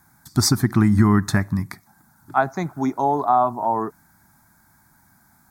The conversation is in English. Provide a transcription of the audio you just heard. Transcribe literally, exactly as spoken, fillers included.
specifically your technique? I think we all have our